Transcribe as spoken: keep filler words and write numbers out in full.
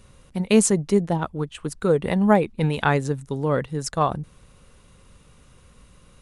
And Asa did that which was good and right in the eyes of the Lord his God.